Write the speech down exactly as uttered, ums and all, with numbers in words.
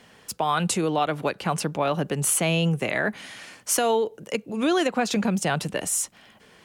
respond to a lot of what Councillor Boyle had been saying there. So it, really the question comes down to this.